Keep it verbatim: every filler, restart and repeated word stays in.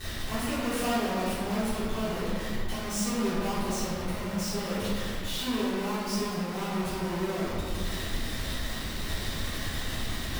After the final of the North Republic and the city of Baucasin became enslaved, she had long seen the wonders of the world.